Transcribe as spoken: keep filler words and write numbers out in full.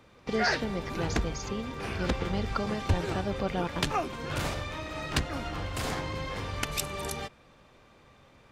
Tres remezclas de Sin y el primer cover lanzado por la banda.